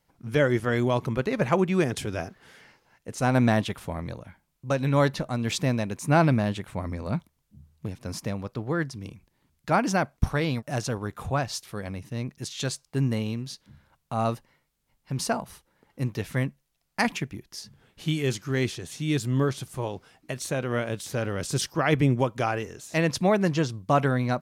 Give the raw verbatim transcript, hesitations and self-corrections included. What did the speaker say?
Very, very welcome. But David, how would you answer that? It's not a magic formula. But in order to understand that it's not a magic formula, we have to understand what the words mean. God is not praying as a request for anything. It's just the names of himself in different attributes. He is gracious. He is merciful, et cetera, et cetera. It's describing what God is. And it's more than just buttering up